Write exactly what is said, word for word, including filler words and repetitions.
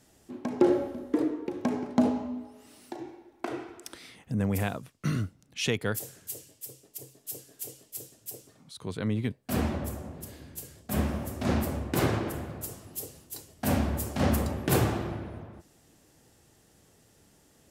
And then we have shaker. It's cool. I mean, you could.